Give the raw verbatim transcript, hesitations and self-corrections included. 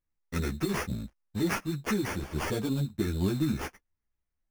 In addition, this reduces the sediment being released.